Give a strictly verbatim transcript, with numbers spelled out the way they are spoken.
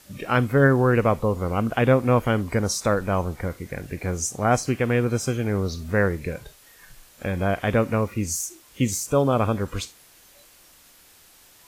I'm very worried about both of them. I'm, I don't know if I'm going to start Dalvin Cook again, because last week I made the decision and it was very good. And I, I don't know if he's he's still not one hundred percent.